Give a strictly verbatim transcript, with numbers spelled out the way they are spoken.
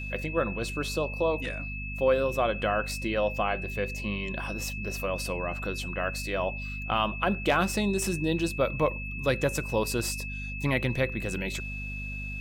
I think we're in Whisper Silk Cloak. Yeah. Foils out of Dark Steel, five to fifteen. Oh, this this foil's so rough because it's from Dark Steel. Um, I'm guessing this is ninjas, but but like that's the closest thing I can pick because it makes your